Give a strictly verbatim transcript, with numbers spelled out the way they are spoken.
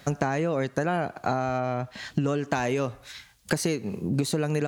tayo or tala uh, lol tayo. Kasi gusto lang nila